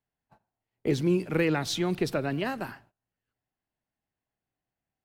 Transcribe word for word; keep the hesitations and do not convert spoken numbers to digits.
Es mi relación que está dañada.